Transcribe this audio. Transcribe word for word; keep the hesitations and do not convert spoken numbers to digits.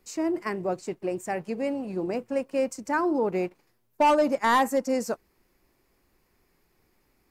and worksheet links are given. You may click it, download it, follow it as it is.